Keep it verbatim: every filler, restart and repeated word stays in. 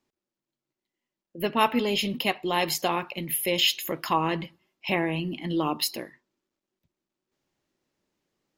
The population kept livestock and fished for cod, herring, and lobster.